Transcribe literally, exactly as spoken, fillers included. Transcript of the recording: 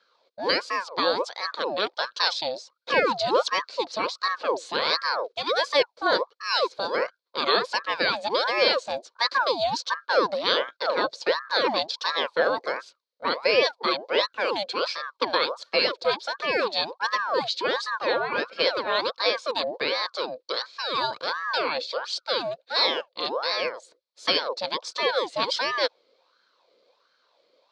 Missus bones and connective tissues. Keratin is what keeps our skin from sagging, giving us a plump, youthful look. It also provides amino acids that can be used to build hair and helps with damage to hair follicles. One way of fine breakthrough nutrition combines five types of keratin with the moisturizing power of hyaluronic acid and biotin to heal and nourish your skin, hair, and nails. Scientific studies have shown that